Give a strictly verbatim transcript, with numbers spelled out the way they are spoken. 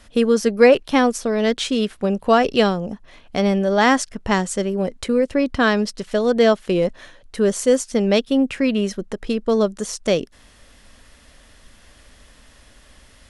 He was a great counselor and a chief when quite young, and in the last capacity went two or three times to Philadelphia to assist in making treaties with the people of the state.